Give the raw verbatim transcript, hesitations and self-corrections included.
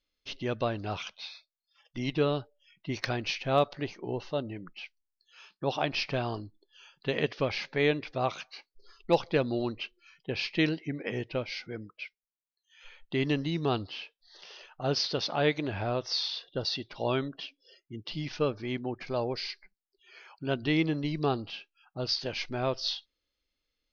ich dir bei Nacht, Lieder, die kein sterblich Ohr vernimmt. Noch ein Stern, der etwas spähend wacht, noch der Mond, der still im Äther schwimmt, denen niemand als das eigene Herz, das sie träumt, in tiefer Wehmut lauscht, und an denen niemand als der Schmerz